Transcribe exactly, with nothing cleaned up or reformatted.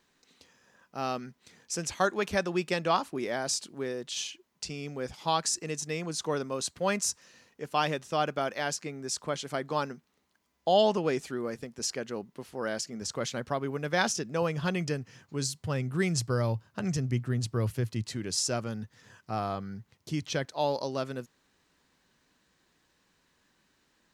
Um, since Hartwick had the weekend off, we asked which team with Hawks in its name would score the most points. If I had thought about asking this question, if I'd gone all the way through, I think, the schedule before asking this question, I probably wouldn't have asked it. Knowing Huntington was playing Greensboro, Huntington beat Greensboro fifty-two to seven. Um, Keith checked all eleven of